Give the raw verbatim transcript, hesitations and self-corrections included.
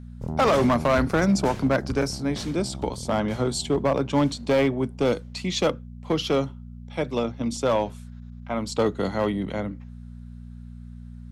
Hello my fine friends, welcome back to Destination Discourse. I'm your host Stuart Butler, joined today with the t-shirt pusher peddler himself, Adam Stoker. How are you, Adam?